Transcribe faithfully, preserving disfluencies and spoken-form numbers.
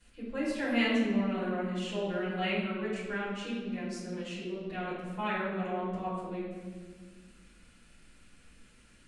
She placed her hands and one another on his shoulder and laying her rich brown cheek against them as she looked out at the fire, went on thoughtfully.